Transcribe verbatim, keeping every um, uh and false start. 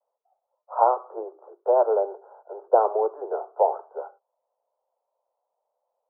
H P C Perlen ens dà mo adüna forza.